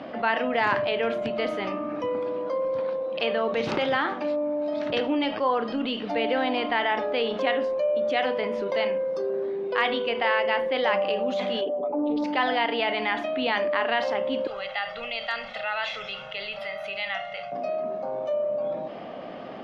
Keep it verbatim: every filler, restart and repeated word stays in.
barrura eror zitezen. Edo bestela, eguneko ordurik beroenetar arte itxaroten zuten. Harik eta gazelak eguzki iskalgarriaren azpian arrasakitu eta dunetan trabaturik gelditzen ziren arte.